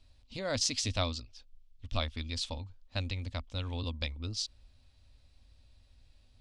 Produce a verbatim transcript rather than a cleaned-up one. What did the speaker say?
Here are sixty thousand, replied Phileas Fogg, handing the captain a roll of bank bills.